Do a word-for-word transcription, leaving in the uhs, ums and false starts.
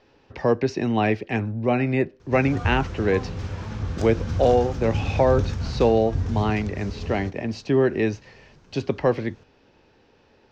purpose in life and running it, running after it with all their heart, soul, mind, and strength. And Stuart is just the perfect